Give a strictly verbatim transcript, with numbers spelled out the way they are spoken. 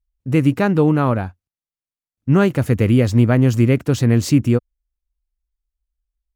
Dedicando una hora. No hay cafeterías ni baños directos en el sitio,